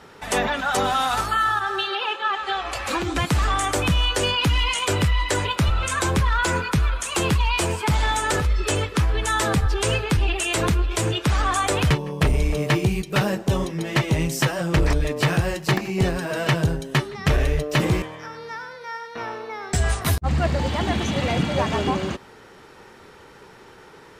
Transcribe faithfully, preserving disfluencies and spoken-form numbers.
मिलेगा तो हम बता देंगे, तेरी बातों में ऐसा उलझा जिया बैठे। आपको तो भैया मैं कुछ लाइफ में जाना था।